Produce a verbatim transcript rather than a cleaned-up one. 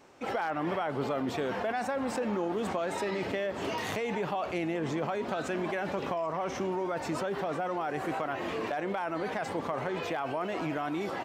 یک برنامه برگزار میشه. به نظر میسه نوروز باعث اینه که خیلی ها انرژی های تازه میگیرن تا کارهاشون رو و چیزهای تازه رو معرفی کنن. در این برنامه کسب و کارهای جوان ایرانی